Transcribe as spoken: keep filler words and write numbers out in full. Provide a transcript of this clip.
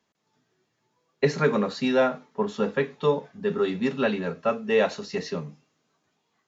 Es reconocida por su efecto de prohibir la libertad de asociación.